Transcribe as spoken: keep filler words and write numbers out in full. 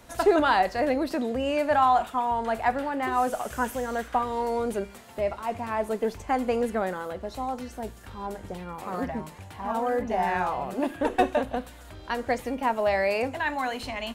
Too much. I think we should leave it all at home. Like everyone now is constantly on their phones and they have iPads. Like there's ten things going on. Like let's all just like calm it down. Power down. Power down. I'm Kristen Cavallari. And I'm Morley Shani.